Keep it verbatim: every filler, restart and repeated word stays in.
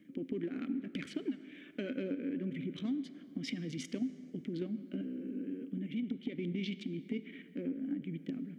à propos de la, la personne, euh, euh, donc Willy Brandt, ancien résistant, opposant euh, au nazisme, donc il y avait une légitimité euh, indubitable.